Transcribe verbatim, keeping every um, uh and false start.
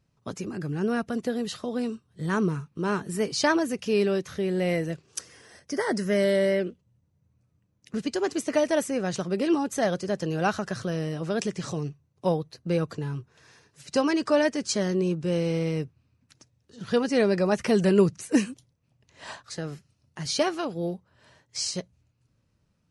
אמרתי, מה, גם לנו היה פנתרים שחורים? למה? מה? זה, שמה זה כאילו התחיל... זה... את יודעת, ו... ופתאום את מסתכלת על הסביבה שלך, בגיל מאוד צעיר, את יודעת, אני עולה אחר כך, עוברת לתיכון, אורט, ביוקנעם. ופתאום אני קולטת שאני ב... שולחים אותי למגמת קלדנות. עכשיו, השבר הוא ש...